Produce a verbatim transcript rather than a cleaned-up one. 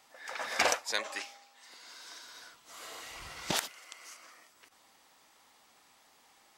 It's empty.